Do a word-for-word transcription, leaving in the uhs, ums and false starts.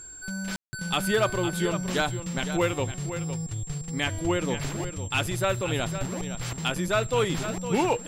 Así era producción, Así era producción. Ya, me acuerdo. Ya, me acuerdo. Me acuerdo. Me acuerdo. Así salto, mira. Así salto, mira. Así salto y. ¡Uh!